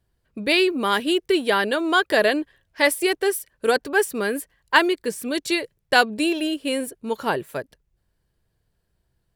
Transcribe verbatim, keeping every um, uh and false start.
بیٚیہِ ماہی تہٕ یانم ما کرن حیثیتس رۄطبس منٛز امہِ قٕسمٕچہِ تبدیٖلی ہٕنٛز مُخالفت۔